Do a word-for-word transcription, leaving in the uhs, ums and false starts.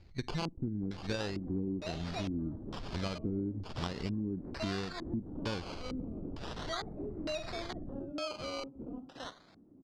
The captain was very brave indeed, and I believe my inward spirit keeps both. That is your favorite animal or